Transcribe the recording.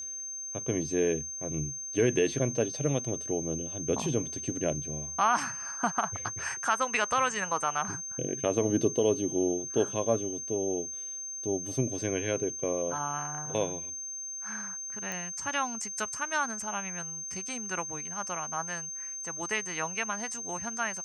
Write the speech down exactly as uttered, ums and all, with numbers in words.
가끔 이제 한 열네 시간짜리 촬영 같은 거 들어오면은 한 며칠 어. 전부터 기분이 안 좋아. 아, 가성비가 떨어지는 거잖아. 예, 가성비도 떨어지고 또 가가지고 또 또 무슨 고생을 해야 될까. 아, 아, 그래. 촬영 직접 참여하는 사람이면 되게 힘들어 보이긴 하더라. 나는 이제 모델들 연계만 해주고 현장에서